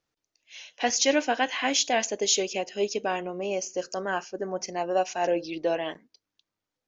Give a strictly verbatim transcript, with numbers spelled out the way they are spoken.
پس چرا فقط هشت درصد شرکت‌هایی که برنامه استخدام افراد متنوع و فراگیر دارند